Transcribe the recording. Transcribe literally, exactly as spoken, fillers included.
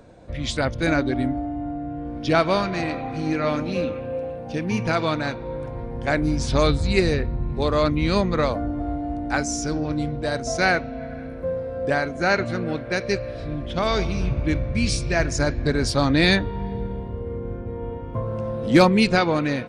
پیشرفته نداریم. جوان ایرانی که میتواند غنیسازی اورانیوم را از سه و نیم درصد در ظرف مدت کوتاهی به بیست درصد برسانه، یا میتوانه